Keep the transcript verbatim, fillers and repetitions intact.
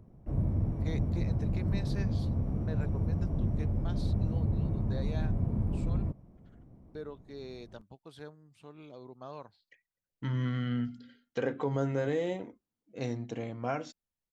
¿Qué, qué, ¿Entre qué meses me recomiendas tú que es más idóneo, donde haya sol, pero que tampoco sea un sol abrumador? Mm, te recomendaré entre marzo